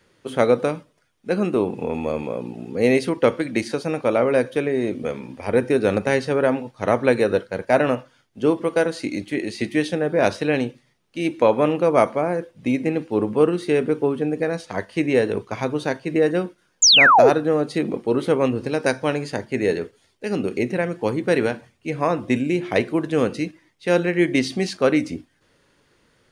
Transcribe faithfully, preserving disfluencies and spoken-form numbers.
स्वागत देखु ये सब टॉपिक डिस्कशन कला बेले एक्चुअली भारतीय जनता हिसाब से आमको खराब लगे दरकार कारण जो प्रकार सिचुएशन एवं आसला कि पवन का बापा दी दिन पूर्वर सी ए कहते क्या साक्षी दि जाऊ क्या साक्षी दि जाऊ ना तार जो अच्छी पुरुष बंधु था ताको आनिक साक्षी दि जाऊ देखो ये आम कहीपर कि हाँ दिल्ली हाईकोर्ट जो अच्छी सी अलरेडी डिसमिस करी